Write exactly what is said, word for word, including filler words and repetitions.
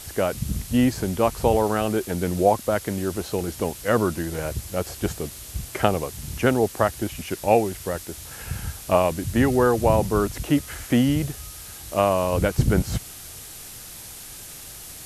It's got geese and ducks all around it, and then walk back into your facilities. Don't ever do that. That's just a kind of a general practice you should always practice. Uh, be aware of wild birds. Keep feed uh, that's been